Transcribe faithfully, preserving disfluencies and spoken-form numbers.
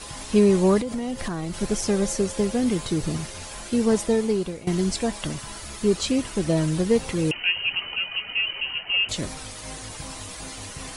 He rewarded mankind for the services they rendered to him. He was their leader and instructor. He achieved for them the victory.